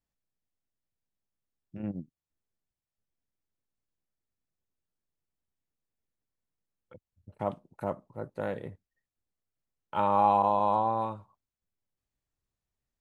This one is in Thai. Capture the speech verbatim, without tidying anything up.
อืมครับครับเข้าใจอ๋อ